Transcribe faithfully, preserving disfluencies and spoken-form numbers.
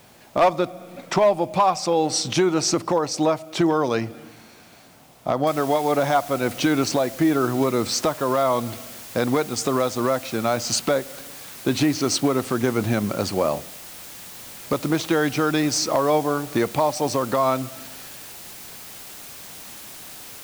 Of the twelve apostles, Judas, of course, left too early. I wonder what would have happened if Judas, like Peter, would have stuck around and witnessed the resurrection. I suspect that Jesus would have forgiven him as well. But the missionary journeys are over. The apostles are gone.